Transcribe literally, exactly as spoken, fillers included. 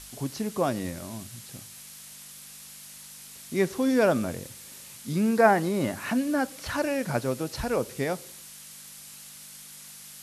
고칠 거 아니에요. 그렇죠? 이게 소유란 말이에요. 인간이 한낱 차를 가져도 차를 어떻게 해요?